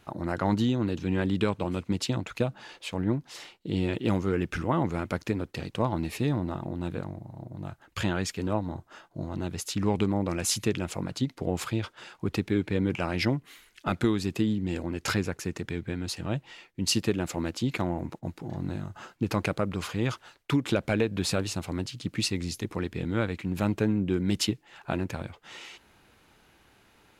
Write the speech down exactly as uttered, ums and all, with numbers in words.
On a grandi, on est devenu un leader dans notre métier, en tout cas, sur Lyon. Et, et on veut aller plus loin, on veut impacter notre territoire. En effet, on a, on avait, on a pris un risque énorme. On, on a investi lourdement dans la cité de l'informatique pour offrir aux T P E P M E de la région, un peu aux E T I, mais on est très axé T P E P M E, c'est vrai, une cité de l'informatique en, en, en, en étant capable d'offrir toute la palette de services informatiques qui puissent exister pour les P M E avec une vingtaine de métiers à l'intérieur.